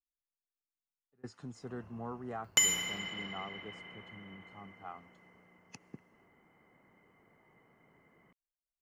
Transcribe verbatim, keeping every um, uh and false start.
It is considered more reactive than the analogous plutonium compound.